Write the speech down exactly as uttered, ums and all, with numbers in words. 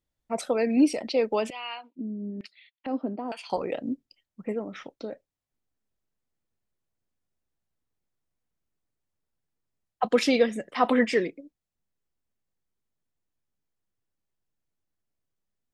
它特别明显，这个国家，嗯，它有很大的草原，我可以这么说，对。它不是一个，它不是智利。